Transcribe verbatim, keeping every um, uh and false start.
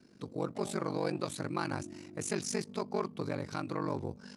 Tu cuerpo se rodó en Dos Hermanas. Es el sexto corto de Alejandro Lobo.